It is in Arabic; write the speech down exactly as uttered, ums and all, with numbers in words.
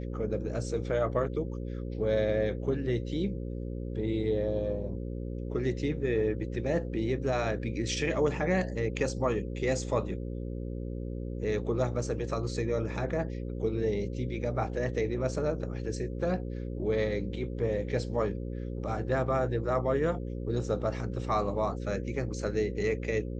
كنا بنقسم فرق بارتوك، وكل تيم بي... كل تيم بالتيمات بيملى بيشتري اول حاجه اكياس ميه، اكياس فاضيه، كلها مثلا بيدفع نص جنيه ولا حاجه. كل تيم يجمع تلاتة جنيه مثلا او احنا ستة، ونجيب كاس ميه، بعدها بقى نملاها ميه ونفضل بقى نحدفها على بعض. فدي كانت مسليه، هي كانت